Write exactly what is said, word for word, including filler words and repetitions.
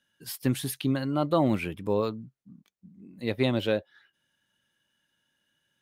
z tym wszystkim nadążyć, bo ja wiemy, że